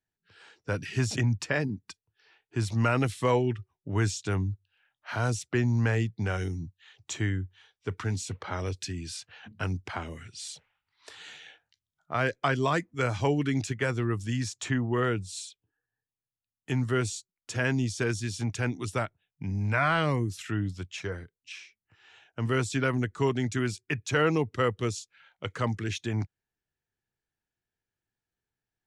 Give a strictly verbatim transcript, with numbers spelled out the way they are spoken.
that his intent, his manifold wisdom has been made known to the principalities and powers. I, I like the holding together of these two words. In verse ten, he says his intent was that now through the church. And verse eleven, according to his eternal purpose accomplished in